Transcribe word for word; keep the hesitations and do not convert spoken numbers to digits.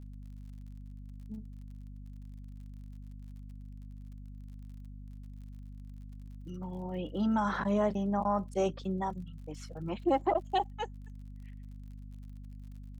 うん。もう今流行りの税金難民ですよね。